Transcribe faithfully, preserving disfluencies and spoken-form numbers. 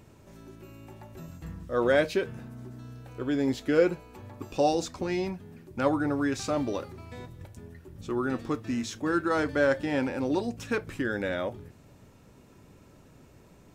our ratchet. Everything's good. The pawl's clean. Now we're going to reassemble it. So we're going to put the square drive back in, and a little tip here now.